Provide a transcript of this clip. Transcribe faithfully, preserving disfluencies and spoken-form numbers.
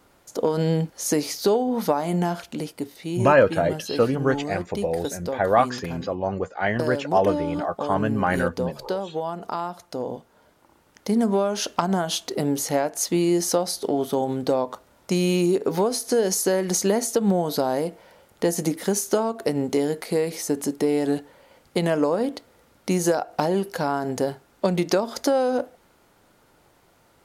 und sich so weihnachtlich gefühlt, Biotite, sodium-rich amphiboles, and pyroxenes, along with iron-rich olivine, are common minor minerals. Waren auch da. Denen war ich anders im Herz wie sonst osom dog. Die wusste es soll das letzte Mal sei, dass sie die Christtag in der Kirche sitze der in der Leut diese Allkante. Und die Tochter